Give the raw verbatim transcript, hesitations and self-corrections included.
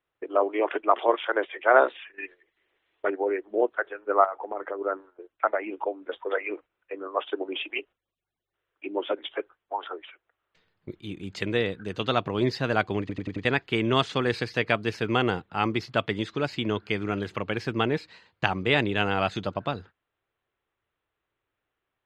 la Unió ha fet la força en aquest cas. Vaig veure molta gent de la comarca durant tant ahir com després d'ahir en el nostre municipi i molt satisfet, molt satisfet. I, i gent de, de tota la província, de la comunitat metropolitana, que no sols este cap de setmana han visitat Peníscola, sinó que durant les properes setmanes també aniran a la ciutat papal.